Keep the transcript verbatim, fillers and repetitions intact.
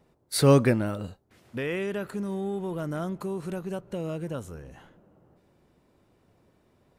そうかな。米楽の応募が難攻不落だったわけだぜ。